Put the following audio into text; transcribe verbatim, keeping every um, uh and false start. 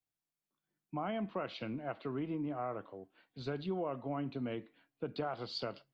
My impression after reading the article is that you are going to make the dataset